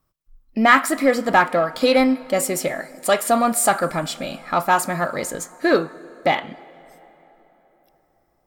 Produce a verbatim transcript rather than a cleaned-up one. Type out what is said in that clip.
Max appears at the back door. Caden, guess who's here? It's like someone sucker punched me. How fast my heart races. Who? Ben.